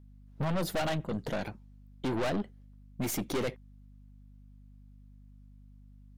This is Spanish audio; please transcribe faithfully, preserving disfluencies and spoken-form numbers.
No nos van a encontrar. Igual, ni siquiera